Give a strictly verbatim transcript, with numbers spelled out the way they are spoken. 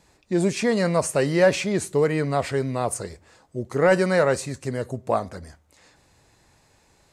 Изучение настоящей истории нашей нации, украденной российскими оккупантами.